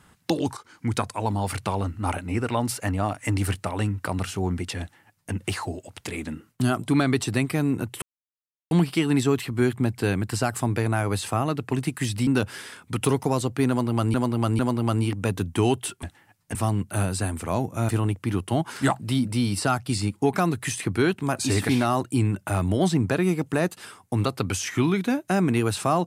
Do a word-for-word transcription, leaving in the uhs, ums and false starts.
tolk moet dat allemaal vertalen naar het Nederlands. En ja, in die vertaling kan er zo een beetje een echo optreden. Ja, doe mij een beetje denken... Het omgekeerde is ooit gebeurd met, uh, met de zaak van Bernard Westphalen. De politicus die betrokken was op een of andere manier, een of andere manier, een of andere manier bij de dood van uh, zijn vrouw, uh, Véronique Piloton. Ja. Die, die zaak is ook aan de kust gebeurd, maar Zeker. is finaal in uh, Mons in Bergen gepleit, omdat de beschuldigde, uh, meneer Westphal,